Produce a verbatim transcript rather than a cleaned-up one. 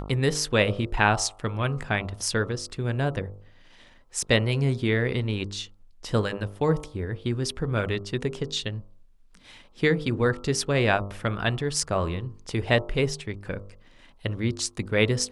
In this way he passed from one kind of service to another, spending a year in each, till in the fourth year he was promoted to the kitchen. Here he worked his way up from under scullion to head pastry cook, and reached the greatest